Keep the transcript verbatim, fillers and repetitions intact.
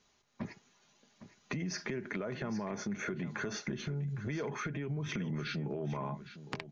Dies gilt gleichermaßen für die christlichen wie auch für die muslimischen Roma.